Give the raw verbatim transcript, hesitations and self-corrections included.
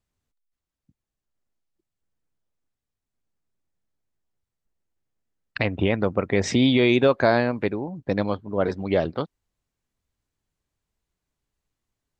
Entiendo, porque sí, yo he ido acá en Perú, tenemos lugares muy altos.